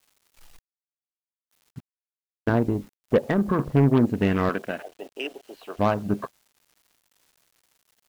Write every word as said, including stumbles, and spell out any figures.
United, the emperor penguins of Antarctica have been able to survive the